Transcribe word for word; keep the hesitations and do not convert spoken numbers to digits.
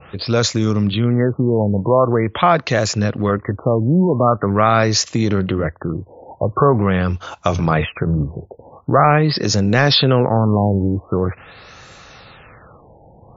It's Leslie Odom Junior here on the Broadway Podcast Network to tell you about the Rise Theater Directory, a program of Maestro Music. Rise is a national online resource